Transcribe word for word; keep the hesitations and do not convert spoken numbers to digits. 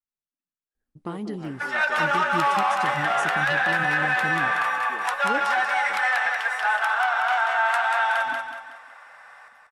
Bind a leaf and deeply textured Mexican habano like a leaf. What?